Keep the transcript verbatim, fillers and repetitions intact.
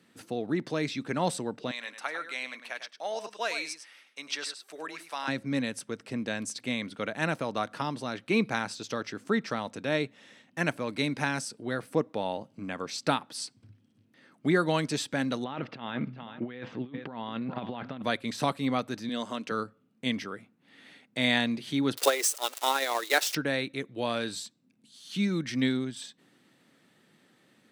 With full replays, you can also replay an entire game and catch all the plays in just forty-five minutes with condensed games. Go to nfl.com slash Game Pass to start your free trial today. N F L Game Pass, where football never stops. We are going to spend a lot of time with Lou Braun of Locked On Vikings talking about the Danielle Hunter injury. And he was placed on I R yesterday. It was huge news.